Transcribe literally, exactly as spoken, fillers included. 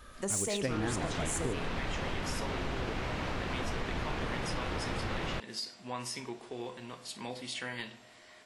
the savers of the city. It means that the copper inside this insulation is one single core and not multi-strand.